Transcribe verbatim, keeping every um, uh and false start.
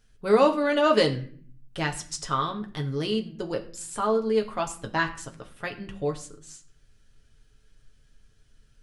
"We're over an oven," gasped Tom, and laid the whip solidly across the backs of the frightened horses.